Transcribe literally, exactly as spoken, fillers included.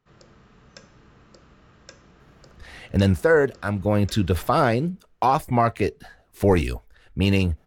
And then third, I'm going to define off market for you, meaning